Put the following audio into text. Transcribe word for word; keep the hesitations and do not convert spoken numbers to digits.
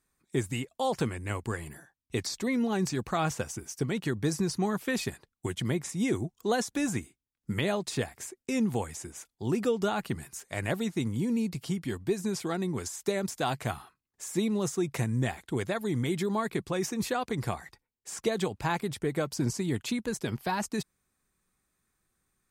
is the ultimate no-brainer. It streamlines your processes to make your business more efficient, which makes you less busy. Mail checks, invoices, legal documents, and everything you need to keep your business running with Stamps dot com. Seamlessly connect with every major marketplace and shopping cart. Schedule package pickups and see your cheapest and fastest